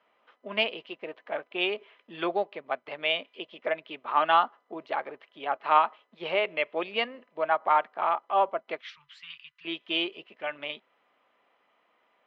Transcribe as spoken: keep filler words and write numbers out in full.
उन्हें एकीकृत करके लोगों के मध्य में एकीकरण की भावना को जागृत किया था। यह नेपोलियन बोनापार्ट का अप्रत्यक्ष रूप से इटली के एकीकरण में